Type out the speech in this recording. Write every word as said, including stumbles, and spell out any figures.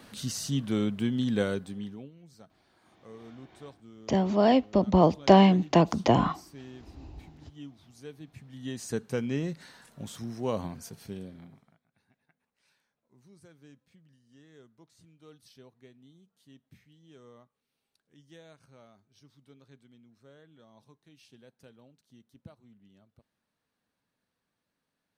Давай поболтаем тогда. Boxing Dolls chez Organic et puis euh, hier euh, je vous donnerai de mes nouvelles un recueil chez La Talente qui est, qui est paru lui hein.